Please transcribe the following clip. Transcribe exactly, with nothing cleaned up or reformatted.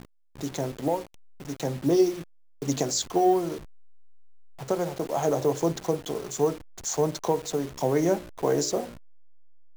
they can block, they can play, they can score. اعتقد هتبقى حلوه، هتبقى فرونت كورت فرونت فرونت كورت سوري قويه كويسه.